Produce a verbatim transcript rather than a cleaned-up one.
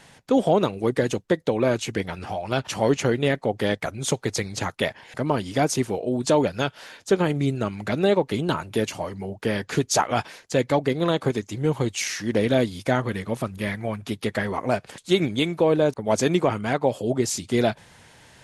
都可能會繼續逼到咧儲備銀行咧採取呢一個嘅緊縮嘅政策嘅。咁啊，而家似乎澳洲人呢，正係面臨緊呢一個幾難嘅財務嘅抉擇啊，就係、是、究竟咧佢哋點樣去處理咧而家佢哋嗰份嘅按揭嘅計劃咧，應唔應該咧，或者呢個係咪一個好嘅時機咧？